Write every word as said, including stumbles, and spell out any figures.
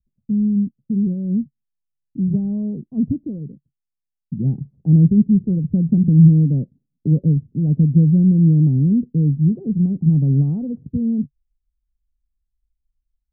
plain, clear, well articulated. Yes, and I think you sort of said something here that was like a given in your mind, is you guys might have a lot of experience